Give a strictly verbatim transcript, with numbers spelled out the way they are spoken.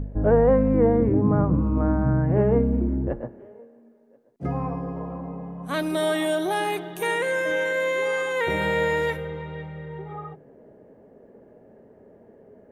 Hey, hey, mama, hey. I know you like it.